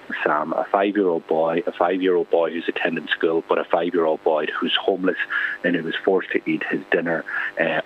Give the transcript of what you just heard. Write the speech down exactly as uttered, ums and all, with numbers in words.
Sam, a five-year-old boy, a five-year-old boy who's attending school, but a five-year-old boy who's homeless and who was forced to eat his dinner uh,